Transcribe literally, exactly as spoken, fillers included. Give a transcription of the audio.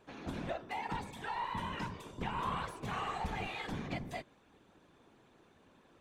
You better stop your stalling. It's a